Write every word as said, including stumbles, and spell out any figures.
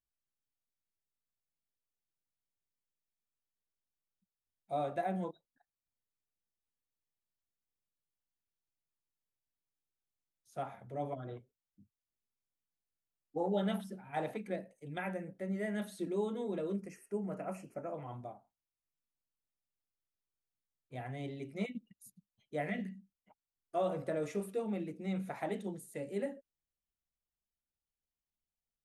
اه ده انه. صح، برافو عليك. وهو نفس على فكرة المعدن التاني ده نفس لونه، ولو انت شفتهم ما تعرفش تفرقهم عن بعض. يعني الاتنين، يعني انت، اه انت لو شفتهم الاتنين في حالتهم السائلة.